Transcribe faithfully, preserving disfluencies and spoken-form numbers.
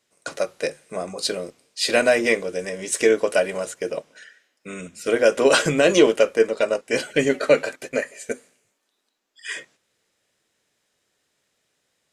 語って、まあもちろん知らない言語でね、見つけることありますけど、うん、それがどう、何を歌ってんのかなっていうのはよくわかってないです。